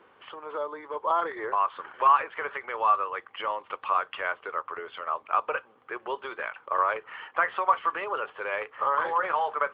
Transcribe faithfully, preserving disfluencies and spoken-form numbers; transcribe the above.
as soon as I leave up out of here. Awesome. Well, it's going to take me a while to, like, Jones to podcast it, our producer, and I'll, I'll but it, it, we'll do that, all right? Thanks so much for being with us today. All right. Corey Holcomb.